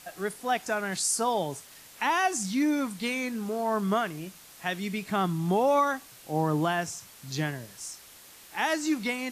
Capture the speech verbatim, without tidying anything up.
reflect on our souls. As you've gained more money, have you become more or less generous? As you've gained